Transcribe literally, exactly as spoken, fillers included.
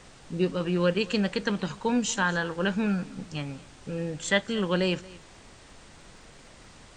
بيبقى بيوريك انك انت ما تحكمش على الغلاف من يعني من شكل الغلاف.